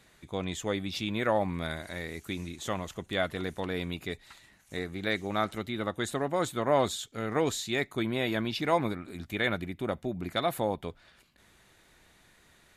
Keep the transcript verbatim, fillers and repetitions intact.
con i suoi vicini rom e eh, quindi sono scoppiate le polemiche. Eh, vi leggo un altro titolo a questo proposito. Ros, eh, Rossi, ecco i miei amici rom, il Tirreno addirittura pubblica la foto.